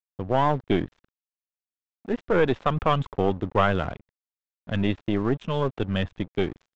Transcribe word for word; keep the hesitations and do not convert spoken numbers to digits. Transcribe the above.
The wild goose. This bird is sometimes called the greylag, and is the original of the domestic goose.